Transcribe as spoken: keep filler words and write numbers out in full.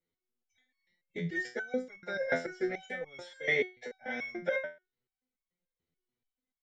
He discovers that the assassination was faked and that